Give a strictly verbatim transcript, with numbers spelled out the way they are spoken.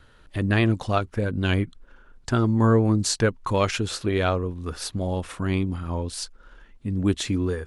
At nine o'clock that night, Tom Merwin stepped cautiously out of the small frame house in which he lived.